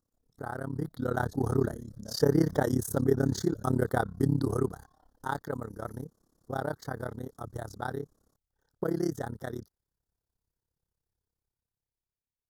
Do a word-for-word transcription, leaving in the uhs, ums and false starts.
प्रारम्भिक लडाकुहरूलाई शरीरका यी संवेदनशील अङ्गका बिन्दुहरूमा आक्रमण गर्ने वा रक्षा गर्ने अभ्यासबारे पहिल्यै जानकारी